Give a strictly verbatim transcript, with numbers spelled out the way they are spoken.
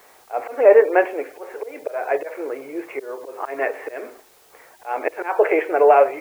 Um, something I didn't mention explicitly, but I definitely used here was iNetSim. Um, it's an application that allows